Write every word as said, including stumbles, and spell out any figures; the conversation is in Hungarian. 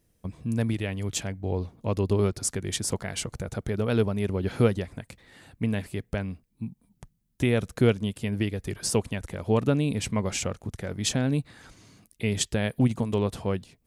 nem irányultságból adódó öltözködési szokások. Tehát ha például elő van írva, hogy a hölgyeknek mindenképpen térd környékén véget érő szoknyát kell hordani, és magas sarkút kell viselni, és te úgy gondolod, hogy